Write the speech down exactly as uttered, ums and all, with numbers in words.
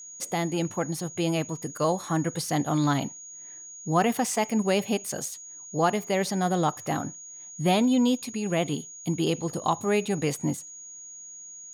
understand the importance of being able to go one hundred percent online. What if a second wave hits us? What if there's another lockdown? Then you need to be ready and be able to operate your business